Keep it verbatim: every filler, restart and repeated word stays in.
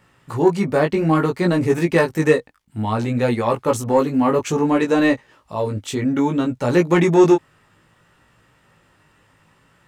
ಹೋಗಿ ಬ್ಯಾಟಿಂಗ್ ಮಾಡೋಕೆ ನಂಗ್ ಹೆದ್ರಿಕೆ ಆಗ್ತಿದೆ. ಮಾಲಿಂಗ ಯಾರ್ಕರ್ಸ್ ಬೌಲಿಂಗ್ ಮಾಡೋಕ್ ಶುರು ಮಾಡಿದಾನೆ, ಅವ್ನ್ ಚೆಂಡು ನನ್ ತಲೆಗ್ ಬಡೀಬೋದು.